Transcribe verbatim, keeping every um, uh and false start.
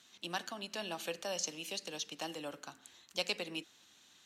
y marca un hito en la oferta de servicios del Hospital de Lorca, ya que permite